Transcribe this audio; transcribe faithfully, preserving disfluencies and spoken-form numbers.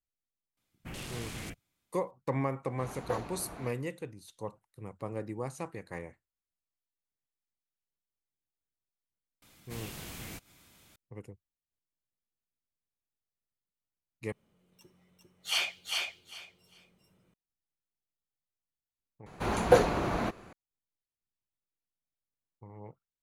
Hmm. Kok teman-teman sekampus mainnya ke Discord? Kenapa nggak di WhatsApp ya, kayak? Hmm, apa tuh? Game. Oh,